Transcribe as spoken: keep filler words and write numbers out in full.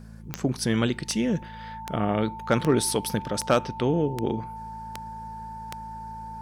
функциями Малика Ти по контролю собственной простаты, то